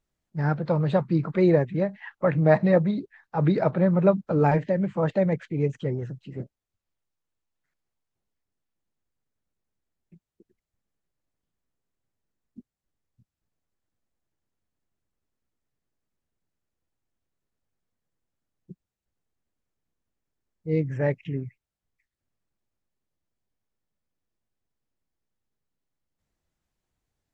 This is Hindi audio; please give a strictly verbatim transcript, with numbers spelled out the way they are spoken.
यहाँ पे तो हमेशा पीक पे ही रहती है. बट मैंने अभी अभी अपने मतलब लाइफ टाइम में फर्स्ट टाइम एक्सपीरियंस किया ये सब चीजें. Exactly exactly.